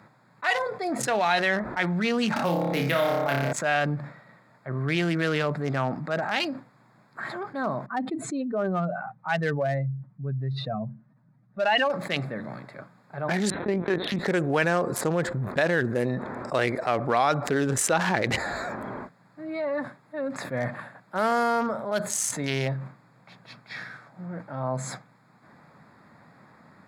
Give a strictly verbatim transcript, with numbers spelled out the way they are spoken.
I don't think so either. I really hope they don't, like I said. I really, really hope they don't. But I I don't know. I could see it going on either way with this show. But I don't think they're going to. I don't I just think that she could have went out so much better than, like, a rod through the side. yeah, yeah, that's fair. Um, let's see. Where else?